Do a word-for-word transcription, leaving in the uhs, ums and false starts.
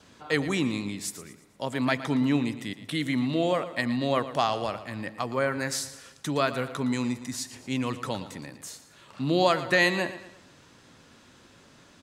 a winning history of my community, giving more and more power and awareness to other communities in all continents. More than